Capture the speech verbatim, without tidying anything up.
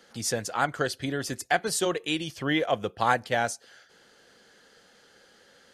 Since I'm Chris Peters. It's episode eighty-three of the podcast.